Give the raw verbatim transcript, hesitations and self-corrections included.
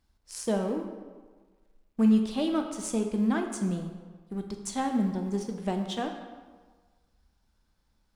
So, when you came up to say goodnight to me, you were determined on this adventure?